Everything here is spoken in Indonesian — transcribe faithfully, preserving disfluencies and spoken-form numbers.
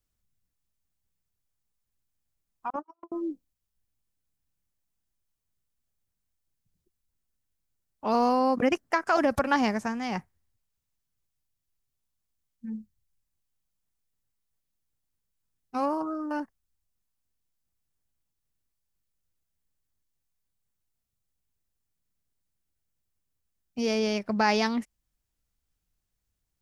Oh, oh, berarti kakak udah pernah ya ke sana ya? Hmm. Oh, iya iya iya, kebayang.